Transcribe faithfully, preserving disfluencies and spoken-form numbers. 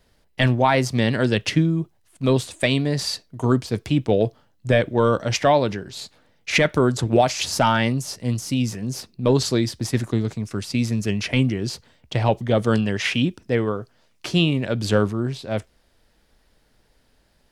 and wise men are the two most famous groups of people that were astrologers. Shepherds watched signs and seasons, mostly specifically looking for seasons and changes to help govern their sheep. They were keen observers of